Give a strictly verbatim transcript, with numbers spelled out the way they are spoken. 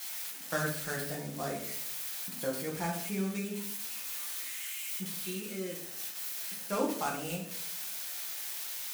first person, like, sociopath P O V. She is so funny.